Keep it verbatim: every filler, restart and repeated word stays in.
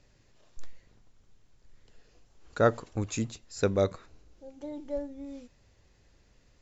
как учить собак